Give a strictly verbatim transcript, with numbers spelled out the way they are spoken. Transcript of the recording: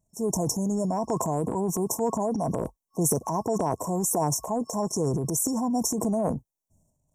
your titanium Apple Card or virtual card number. Visit apple dot co slash card calculator to see how much you can earn.